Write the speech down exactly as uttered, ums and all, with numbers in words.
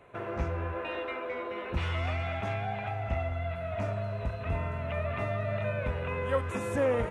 Yo, to say.